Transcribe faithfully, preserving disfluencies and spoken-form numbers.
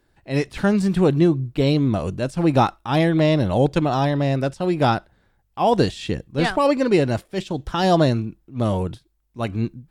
and it turns into a new game mode. That's how we got Iron Man and Ultimate Iron Man. That's how we got all this shit. There's yeah. probably going to be an official Tile Man mode, like